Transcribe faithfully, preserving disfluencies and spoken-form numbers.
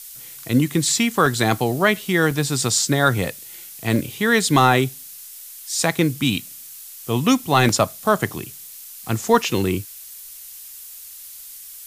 And you can see, for example, right here, this is a snare hit. And here is my second beat. The loop lines up perfectly. Unfortunately,